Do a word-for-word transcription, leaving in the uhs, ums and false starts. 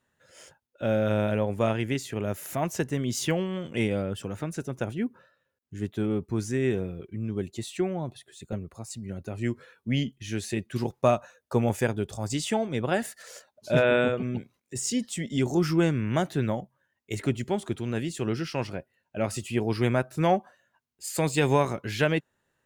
Heu, alors on va arriver sur la fin de cette émission et heu, sur la fin de cette interview. Je vais te poser, heu, une nouvelle question, hein, parce que c'est quand même le principe d'une interview. Oui, je sais toujours pas comment faire de transition, mais bref. Hem, si tu y rejouais maintenant, est-ce que tu penses que ton avis sur le jeu changerait? Alors si tu y rejouais maintenant, sans y avoir jamais